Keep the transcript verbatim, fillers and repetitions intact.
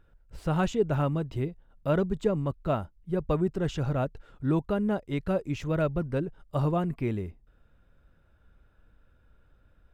सहाशे दहा मध्ये अरबच्या मक्का या पवित्र शहरात लोकांना एका ईश्वराबद्दल अहवान केले.